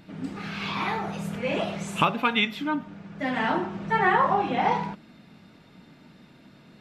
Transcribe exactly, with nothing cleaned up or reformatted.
What the hell is this? How do you find your Instagram? Don't know. Don't know. Oh yeah.